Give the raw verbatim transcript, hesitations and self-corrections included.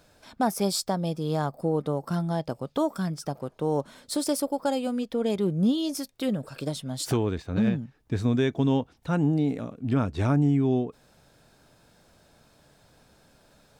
まあ、接したメディア、行動、考えたこと、感じたこと、そしてそこから読み取れるニーズっていうのを書き出しました。そうでしたね、うん、ですのでこの単に、まあ、ジャーニーを